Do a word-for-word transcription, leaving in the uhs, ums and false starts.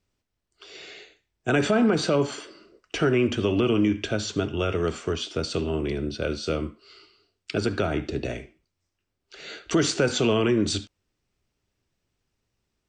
And I find myself turning to the little New Testament letter of First Thessalonians as, um, as a guide today. First Thessalonians